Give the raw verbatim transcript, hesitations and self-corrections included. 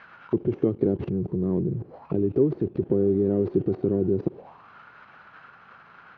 kokiu šiuo krepšininkų naudai. Alytaus ekipoje geriausiai pasirodė